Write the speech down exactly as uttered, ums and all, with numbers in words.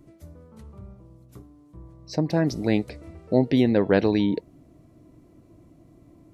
Sometimes Link won't be in the readily